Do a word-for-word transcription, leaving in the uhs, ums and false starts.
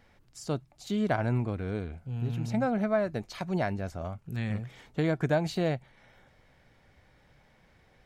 했었지라는 거를 음. 좀 생각을 해봐야 돼. 차분히 앉아서. 네. 저희가 그 당시에